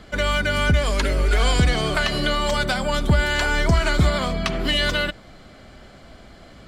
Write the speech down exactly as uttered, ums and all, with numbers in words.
No, no, no, no, no, no. I know what I want.